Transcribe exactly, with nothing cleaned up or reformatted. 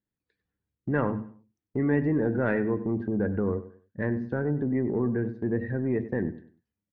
Now, imagine a guy walking through the door and starting to give orders with a heavy accent.